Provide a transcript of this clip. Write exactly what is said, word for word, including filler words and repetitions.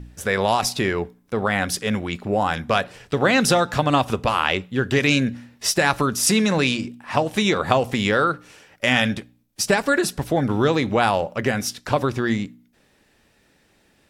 They lost to the Rams in week one, but the Rams are coming off the bye. You're getting Stafford seemingly healthy or healthier, and Stafford has performed really well against cover three